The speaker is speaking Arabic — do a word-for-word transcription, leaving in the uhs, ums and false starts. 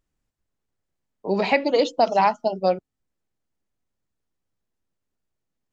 وبحب القشطة بالعسل برضه.